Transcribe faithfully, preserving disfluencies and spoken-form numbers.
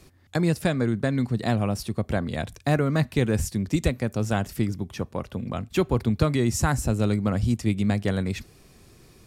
Emiatt felmerült bennünk, hogy elhalasztjuk a premiért. Erről megkérdeztünk titeket a zárt Facebook csoportunkban. Csoportunk tagjai száz százalékban a hétvégi megjelenés